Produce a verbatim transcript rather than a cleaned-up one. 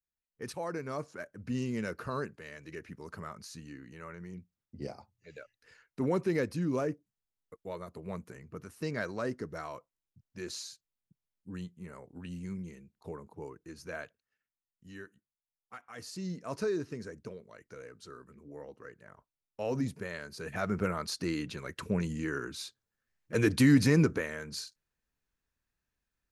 It's hard enough being in a current band to get people to come out and see you. You know what I mean? Yeah. And, uh, the one thing I do like, well, not the one thing, but the thing I like about this, re, you know, reunion, quote unquote, is that you're, I, I see, I'll tell you the things I don't like that I observe in the world right now. All these bands that haven't been on stage in like twenty years, and the dudes in the bands